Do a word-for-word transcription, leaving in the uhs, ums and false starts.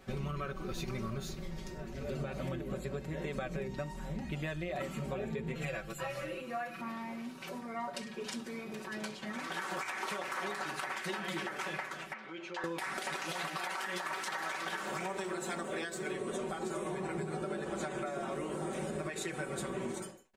मनबाट सिक्ने गर्नुस्। जुन बाटो मैले खोजेको थिएँ त्यही बाटो एकदम क्लियरली आइएसएम कलेजले देखाइरहेको छ। म त एउटा सानो प्रयास गरेको छु, पाँच सालको भित्रभित्र तपाईँले पचासवटाहरू तपाईँ सेफ हेर्न सक्नुहुन्छ।